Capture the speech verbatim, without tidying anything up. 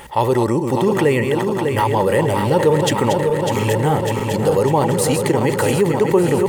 அவர் ஒரு புது கிளையண்ட், நாம அவரை நல்லா கவனிச்சுக்கணும், இல்லைன்னா இந்த வருமானம் சீக்கிரமே கையை விட்டு போயிடும்.